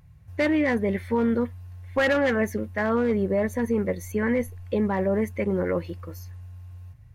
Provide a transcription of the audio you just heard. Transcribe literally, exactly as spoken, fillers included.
Pérdidas del fondo fueron el resultado de diversas inversiones en valores tecnológicos.